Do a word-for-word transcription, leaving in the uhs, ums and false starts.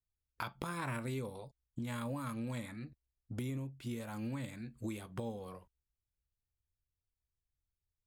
apar aryo nyawa angwen bino pyera angwen wi aboro.